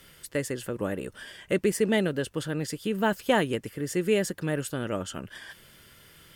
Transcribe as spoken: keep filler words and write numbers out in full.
στις τέσσερις Φεβρουαρίου, επισημαίνοντας πως ανησυχεί βαθιά για τη χρήση βίας εκ μέρους των Ρώσων.